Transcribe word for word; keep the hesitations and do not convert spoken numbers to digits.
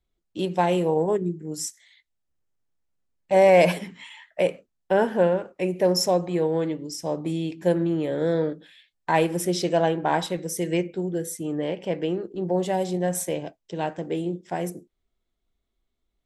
e vai ônibus. É, é, aham, então sobe ônibus, sobe caminhão, aí você chega lá embaixo e você vê tudo assim, né? Que é bem em Bom Jardim da Serra, que lá também faz.